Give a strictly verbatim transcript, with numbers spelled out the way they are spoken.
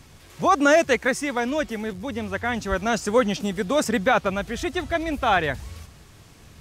Вот на этой красивой ноте мы будем заканчивать наш сегодняшний видос. Ребята, напишите в комментариях,